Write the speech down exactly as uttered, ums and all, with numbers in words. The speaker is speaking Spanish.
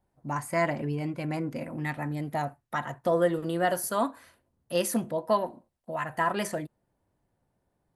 va a ser evidentemente una herramienta para todo el universo, es un poco coartarle